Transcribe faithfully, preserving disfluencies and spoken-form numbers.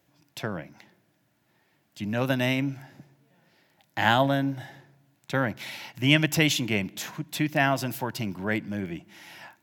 Turing. Do you know the name? Alan Turing. The Imitation Game, two thousand fourteen, great movie.